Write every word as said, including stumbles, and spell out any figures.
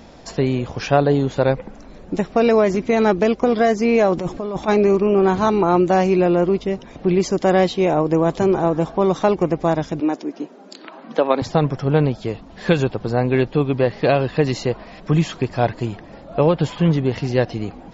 ستاسو خوشاله یو سره د خپل وظیفې نه بالکل راضي او د خپل خويندو ورونو نه هم امدا هیله لرو چې پولیسو تراشي او د وطن او د خپل خلکو لپاره خدمت وکړي. د افغانستان په ټولنه کې ښځو ته په ځانګړي توګه بیا هغه ښځې چې پولیسو کې کار کوي هغه ته ستونزې به خې زیاتې دي.